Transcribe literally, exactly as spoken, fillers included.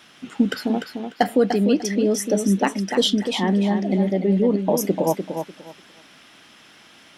Putra erfuhr Demetrios, dass im baktrischen Kernland eine Rebellion ausgebrochen war.